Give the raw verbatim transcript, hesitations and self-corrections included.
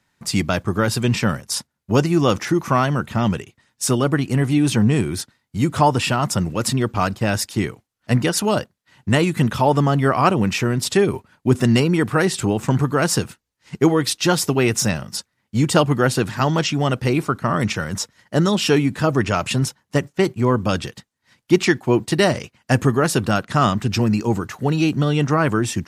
To you by Progressive Insurance. Whether you love true crime or comedy, celebrity interviews or news, you call the shots on what's in your podcast queue. And guess what? Now you can call them on your auto insurance too with the Name Your Price tool from Progressive. It works just the way it sounds. You tell Progressive how much you want to pay for car insurance, and they'll show you coverage options that fit your budget. Get your quote today at Progressive dot com to join the over twenty-eight million drivers who